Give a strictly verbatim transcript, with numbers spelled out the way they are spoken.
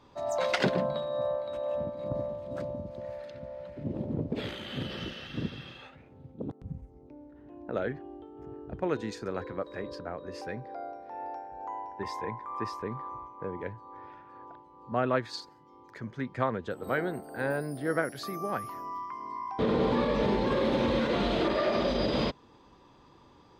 Hello. Apologies for the lack of updates about this thing. This thing. This thing. There we go. My life's complete carnage at the moment, and you're about to see why.